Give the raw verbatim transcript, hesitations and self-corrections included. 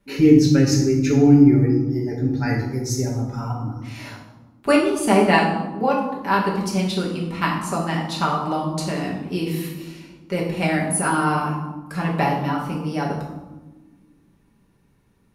kids basically join you in, in a complaint against the other partner. When you say that, what are the potential impacts on that child long term if their parents are kind of bad-mouthing the other